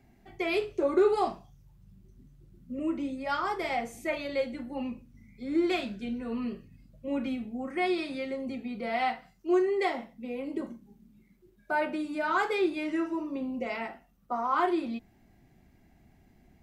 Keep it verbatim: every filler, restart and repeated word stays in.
தொடுவோம். முடியாத செயல் எதுவும் இல்லை என்னும் முடிவுரையை எழுந்துவிட முந்த வேண்டும். படியாத எதுவும் இந்த பாரில்